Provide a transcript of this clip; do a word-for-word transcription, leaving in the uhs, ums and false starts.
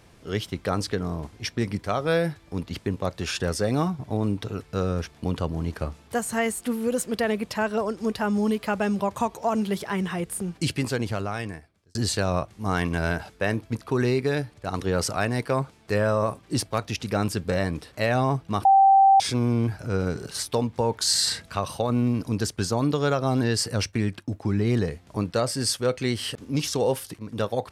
Richtig, ganz genau. Ich spiele Gitarre und ich bin praktisch der Sänger und äh, Mundharmonika. Das heißt, du würdest mit deiner Gitarre und Mundharmonika beim Rock-Hock ordentlich einheizen? Ich bin's ja nicht alleine. Das ist ja mein äh, Bandmitkollege, der Andreas Einecker. Der ist praktisch die ganze Band. Er macht Äh, Stompbox, Cajon und das Besondere daran ist, er spielt Ukulele und das ist wirklich nicht so oft in der Rock